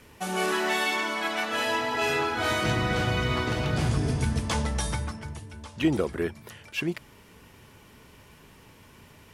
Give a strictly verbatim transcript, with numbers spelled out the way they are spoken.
Dzień dobry. Przy